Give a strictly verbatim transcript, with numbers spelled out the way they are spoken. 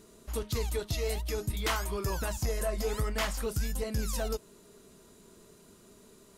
Cerchio, cerchio, triangolo. Stasera io non esco, si ti è iniziato.